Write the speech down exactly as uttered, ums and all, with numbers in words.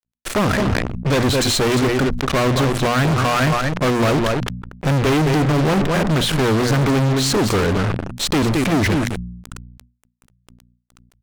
Fine, that is to say that the clouds are flying high, or light, and bathed in a white atmosphere resembling silver in a state of fusion.